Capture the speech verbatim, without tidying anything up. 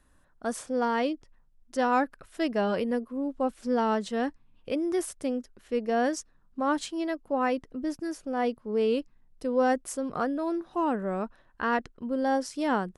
a slight, dark figure in a group of larger, indistinct figures marching in a quiet, businesslike way towards some unknown horror at Bulla's yard.